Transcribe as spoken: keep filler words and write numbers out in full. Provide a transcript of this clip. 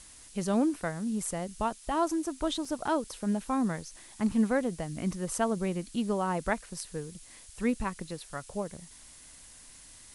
His own firm, he said, bought thousands of bushels of oats from the farmers and converted them into the celebrated Eagle Eye breakfast food, three packages for a quarter.